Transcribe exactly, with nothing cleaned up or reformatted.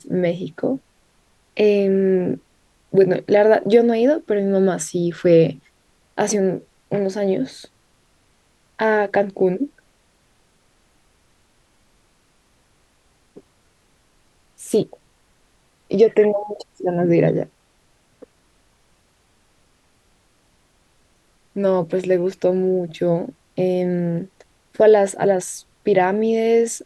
México. Em, bueno, la verdad, yo no he ido, pero mi mamá sí fue hace un- unos años a Cancún. Sí, yo tengo muchas ganas de ir allá. No, pues le gustó mucho. Em, fue a las, a las pirámides,